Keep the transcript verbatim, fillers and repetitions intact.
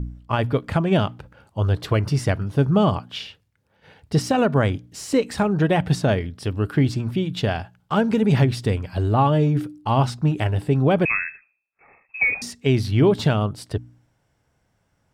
I've got coming up on the twenty-seventh of March. To celebrate six hundred episodes of Recruiting Future, I'm going to be hosting a live Ask Me Anything webinar. This is your chance to